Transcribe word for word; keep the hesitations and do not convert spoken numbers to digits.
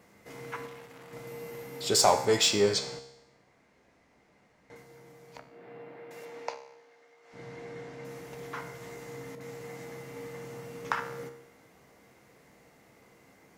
It's just how big she is.